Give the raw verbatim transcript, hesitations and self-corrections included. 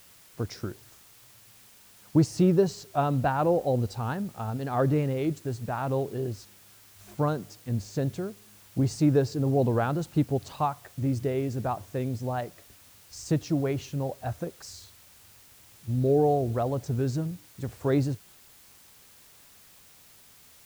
for truth. We see this um, battle all the time. Um, in our day and age, this battle is front and center. We see this in the world around us. People talk these days about things like situational ethics, moral relativism. These are phrases